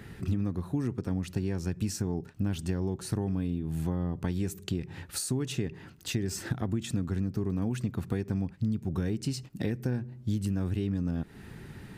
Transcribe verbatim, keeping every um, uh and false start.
немного хуже, потому что я записывал наш диалог с Ромой в поездке в Сочи через обычную гарнитуру наушников, поэтому не пугайтесь, это единовременно.